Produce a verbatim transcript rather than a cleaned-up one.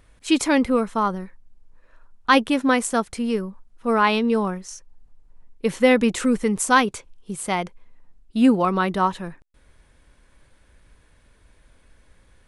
She turned to her father. I give myself to you, for I am yours. If there be truth in sight, he said, you are my daughter.